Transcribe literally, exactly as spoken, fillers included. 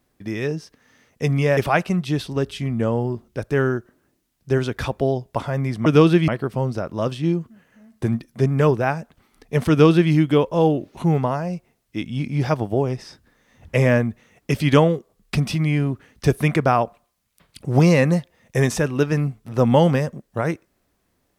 it is. And yet, if I can just let you know that there, there's a couple behind these, for those of you microphones that loves you, mm-hmm. then then know that. And for those of you who go, oh, who am I? It, you, you have a voice. And if you don't continue to think about when, and instead live in the moment, right?